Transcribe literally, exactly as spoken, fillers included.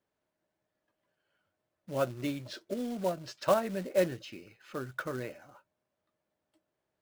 One needs all one's time and energy for a career.